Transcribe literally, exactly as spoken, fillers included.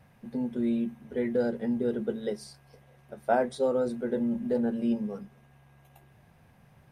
To eat, bread are endurable less. A fat sour is better than a lean one.